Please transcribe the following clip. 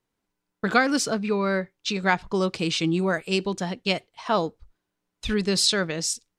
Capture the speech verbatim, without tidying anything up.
regardless of your geographical location, you are able to get help through this service